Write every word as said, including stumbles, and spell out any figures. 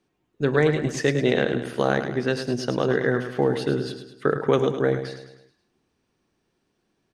The rank insignia and flag exist in some other air forces for equivalent ranks.